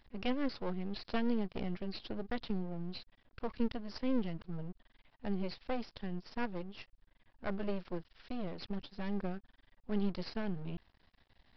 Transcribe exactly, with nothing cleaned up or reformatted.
Again I saw him standing at the entrance to the betting rooms, talking to the same gentleman, and his face turned savage, I believe with fear as much as anger, when he discerned me.